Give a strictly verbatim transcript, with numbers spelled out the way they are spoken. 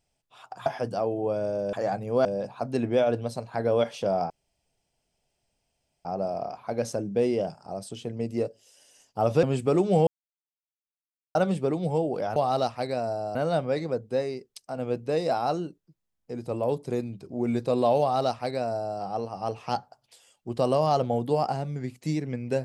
واحد او آه، يعني وا- حد اللي بيعرض مثلا حاجة وحشة على حاجة سلبية على السوشيال ميديا، على فكرة مش بلومه هو، انا مش بلومه هو يعني هو على حاجة. انا لما باجي بتضايق انا بتضايق على اللي طلعوه ترند، واللي طلعوه على حاجة على على الحق، وطلعوه على موضوع اهم بكتير من ده.